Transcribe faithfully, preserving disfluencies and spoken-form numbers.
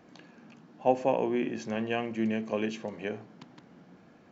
how far away is Nanyang Junior College from here